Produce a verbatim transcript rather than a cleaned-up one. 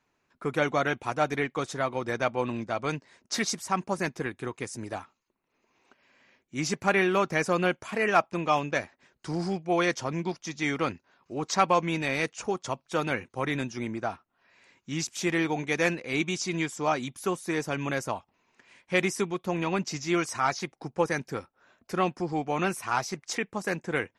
그 결과를 받아들일 것이라고 내다본 응답은 칠십삼 퍼센트를 기록했습니다. 이십팔 일로 대선을 팔 일 앞둔 가운데 두 후보의 전국 지지율은 오차 범위 내의 초접전을 벌이는 중입니다. 이십칠 일 공개된 에이비씨 뉴스와 입소스의 설문에서 해리스 부통령은 지지율 사십구 퍼센트, 트럼프 후보는 사십칠 퍼센트를